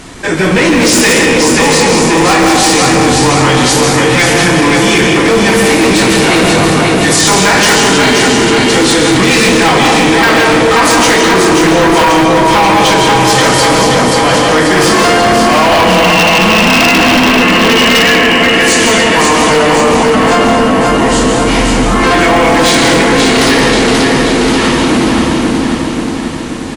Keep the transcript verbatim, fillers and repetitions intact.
The main mistake is those who would like to see this one register. They have to hear, you don't have feelings of it. It's so natural, because really now you can have to concentrate, concentrate more on the polish and stuff like this. It's like